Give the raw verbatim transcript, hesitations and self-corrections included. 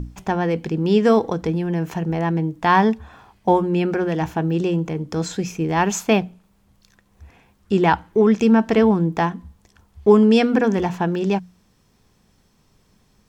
estaba deprimido o tenía una enfermedad mental o un miembro de la familia intentó suicidarse. Y la última pregunta, ¿un miembro de la familia